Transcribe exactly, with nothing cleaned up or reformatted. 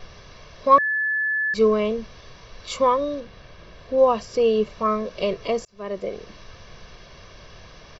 Huang Zhuan, Chuang Hua Se Fang, and S. Varadhan.